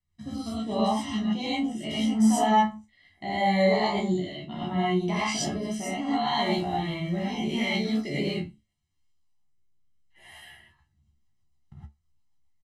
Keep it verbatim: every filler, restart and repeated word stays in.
تدخل توقّفها في مكان وفي الآخر مثلًا آآ لأ ال ما ما ينجحش أبدًا، ساعتها بقى هيبقى يعني الواحد إيه، هييجي له اكتئاب.